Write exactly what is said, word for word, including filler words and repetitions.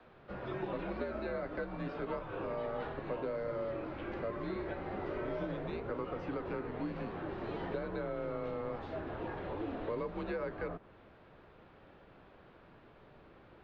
Bangunan yang akan diserah uh, kepada kami minggu ini, kalau tak silap saya minggu ini. Dan uh, walaupun dia akan